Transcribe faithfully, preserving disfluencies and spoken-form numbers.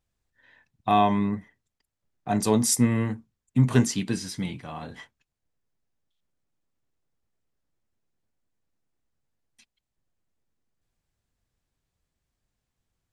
Ähm, ansonsten, im Prinzip ist es mir egal.